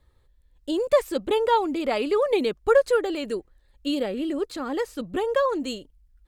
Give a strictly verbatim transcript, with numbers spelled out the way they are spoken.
ఇంత శుభ్రంగా ఉండే రైలు నేనెప్పుడూ చూడలేదు! ఈ రైలు చాలా శుభ్రంగా ఉంది!